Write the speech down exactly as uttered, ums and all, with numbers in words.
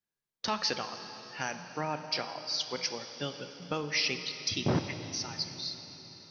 Toxodon had broad jaws which were filled with bow-shaped teeth and incisors.